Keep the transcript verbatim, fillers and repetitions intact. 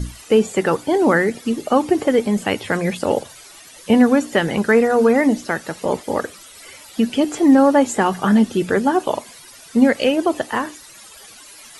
space to go inward, you open to the insights from your soul. Inner wisdom and greater awareness start to flow forth. You get to know thyself on a deeper level, and you're able to ask